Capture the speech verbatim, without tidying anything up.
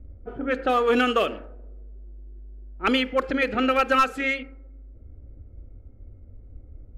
শুভেচ্ছা অভিনন্দন। আমি প্রথমে ধন্যবাদ জানাচ্ছি